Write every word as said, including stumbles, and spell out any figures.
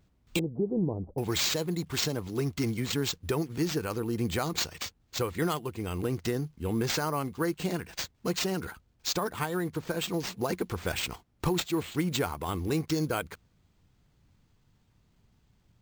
In a given month, over seventy percent of LinkedIn users don't visit other leading job sites. So if you're not looking on LinkedIn, you'll miss out on great candidates like Sandra. Start hiring professionals like a professional. Post your free job on linkedin dot com.